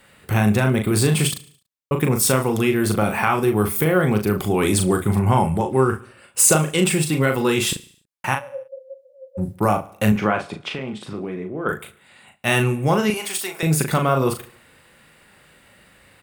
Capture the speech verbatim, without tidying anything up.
pandemic, it was interesting. Spoken with several leaders about how they were faring with their employees working from home. What were some interesting revelations? Had abrupt and drastic change to the way they work. And one of the interesting things to come out of those